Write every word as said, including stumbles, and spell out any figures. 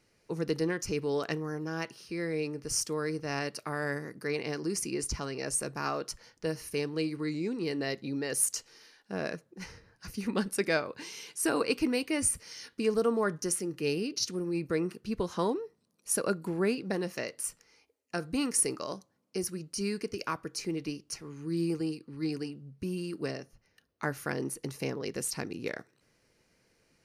over the dinner table and we're not hearing the story that our great Aunt Lucy is telling us about the family reunion that you missed uh, a few months ago. So it can make us be a little more disengaged when we bring people home. So a great benefit of being single is we do get the opportunity to really, really be with our friends and family this time of year.